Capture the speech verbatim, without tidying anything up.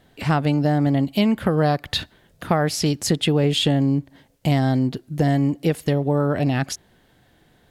having them in an incorrect car seat situation, and then if there were an accident,